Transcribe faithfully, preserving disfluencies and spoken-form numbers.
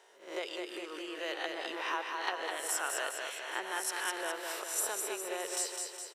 that you believe it and that you have evidence of it. And that's kind of something that